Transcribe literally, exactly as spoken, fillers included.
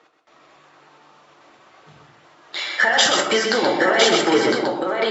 Хорошо, в пизду, говорить будем.